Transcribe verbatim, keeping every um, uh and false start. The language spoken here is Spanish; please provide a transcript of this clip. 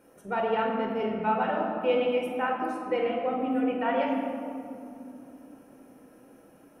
variantes del bávaro tienen estatus de lenguas minoritarias